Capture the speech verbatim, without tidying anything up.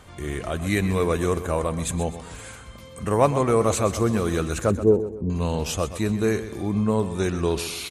eh, allí en Nueva York ahora mismo, robándole horas al sueño y al descanso, nos atiende uno de los